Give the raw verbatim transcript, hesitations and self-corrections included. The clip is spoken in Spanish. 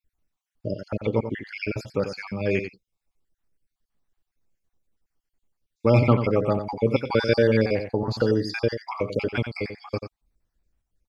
bastante complicada la situación ahí. Bueno, pero tampoco te puedes, como se dice coloquialmente,